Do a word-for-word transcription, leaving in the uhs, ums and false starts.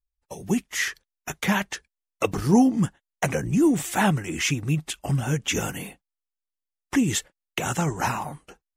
A witch, a cat, a broom, and a new family she meets on her journey. Please gather round.